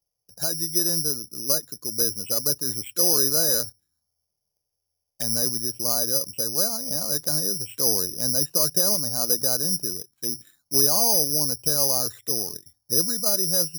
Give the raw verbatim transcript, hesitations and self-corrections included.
how'd you get into the electrical business? I bet there's a story there. And they would just light up and say, well, yeah, there kind of is a story. And they start telling me how they got into it. See, we all want to tell our story. Everybody has a